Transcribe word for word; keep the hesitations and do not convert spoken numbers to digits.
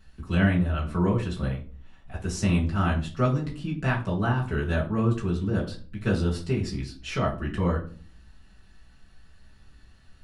glaring at him ferociously, at the same time struggling to keep back the laughter that rose to his lips because of Stacy's sharp retort.